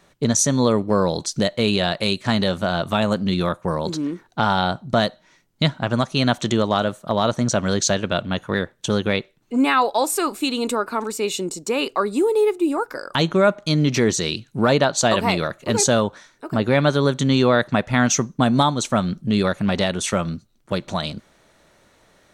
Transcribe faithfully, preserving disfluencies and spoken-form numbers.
in a similar world, that a uh, a kind of uh, violent New York world. Mm-hmm. Uh, but yeah, I've been lucky enough to do a lot of a lot of things I'm really excited about in my career. It's really great. Now, also feeding into our conversation today, are you a native New Yorker? I grew up in New Jersey, right outside okay. of New York. Okay. And so okay. my grandmother lived in New York. My parents were, my mom was from New York and my dad was from White Plains.